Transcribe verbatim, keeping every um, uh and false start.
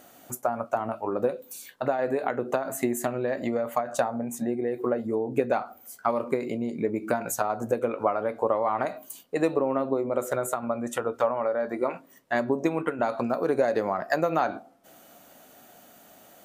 സ്ഥാനത്താണ് ഉള്ളത്. അതായത് അടുത്ത സീസണിലെ യുവേഫ ചാമ്പ്യൻസ് ലീഗിലേക്കുള്ള യോഗ്യത അവർക്ക് ഇനി ലഭിക്കാൻ സാധ്യതകൾ വളരെ കുറവാണ്. ഇത് ബ്രൂണോ ഗുയിമറസിനെ സംബന്ധിച്ചിടത്തോളം വളരെയധികം ബുദ്ധിമുട്ടുണ്ടാക്കുന്ന ഒരു കാര്യമാണ്. എന്തെന്നാൽ